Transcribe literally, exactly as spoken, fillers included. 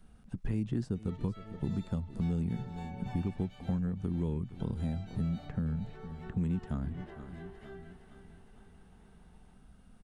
The pages of the book will become familiar. The beautiful corner of the road will have been turned too many times.